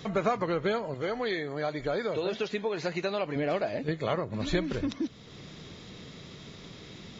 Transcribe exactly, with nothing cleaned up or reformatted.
Empezar porque os veo, os veo muy, muy alicaídos. Todo ¿eh? Esto es tiempo que le estás quitando a la primera hora, ¿eh? Sí, claro, como siempre.